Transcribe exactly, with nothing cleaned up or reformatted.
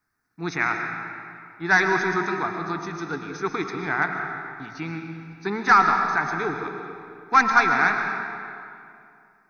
目前啊，一带一路税收征管分核机制的理事会成员已经增加到三十六个，观察员